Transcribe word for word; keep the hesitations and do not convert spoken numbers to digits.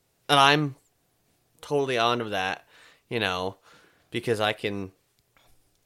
And I'm totally on to that, you know, because I can